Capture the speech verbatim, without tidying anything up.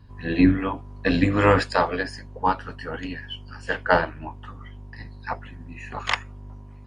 El libro, el libro establece cuatro teorías acerca del motor de aprendizaje.